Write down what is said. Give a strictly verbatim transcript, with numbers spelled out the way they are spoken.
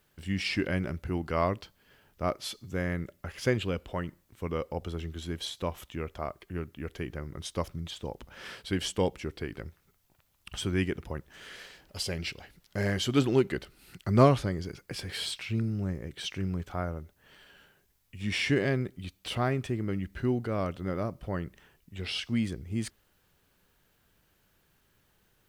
if you shoot in and pull guard, that's then essentially a point for the opposition because they've stuffed your attack, your your takedown, and stuff means stop. So they've stopped your takedown. So they get the point, essentially. Uh, so it doesn't look good. Another thing is it's, it's extremely, extremely tiring. You shoot in, you try and take him down, you pull guard, and at that point, you're squeezing. He's